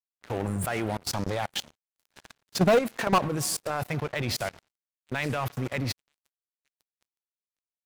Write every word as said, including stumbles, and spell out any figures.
and they want some of the action. So they've come up with this uh, thing called Eddystone, named after the Eddystone